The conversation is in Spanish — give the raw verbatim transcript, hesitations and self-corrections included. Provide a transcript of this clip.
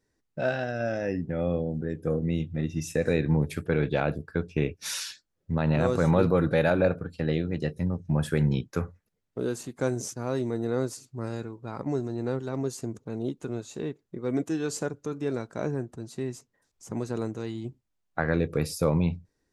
Ay, no, hombre, Tommy, me hiciste reír mucho, pero ya, yo creo que mañana No, podemos sí, volver a hablar porque le digo que ya tengo como sueñito. hoy así cansado y mañana nos madrugamos, mañana hablamos tempranito, no sé. Igualmente yo estar todo el día en la casa, entonces estamos hablando ahí. Hágale pues, Tommy.